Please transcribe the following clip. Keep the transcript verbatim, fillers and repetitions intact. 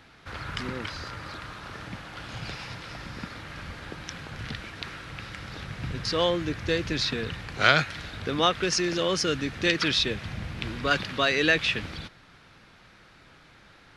Yes. It's all dictatorship. Huh? Democracy is also a dictatorship, but by election.